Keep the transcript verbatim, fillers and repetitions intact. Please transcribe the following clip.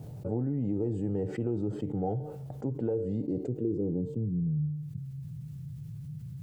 voulu y résumer philosophiquement toute la vie et toutes les inventions humaines.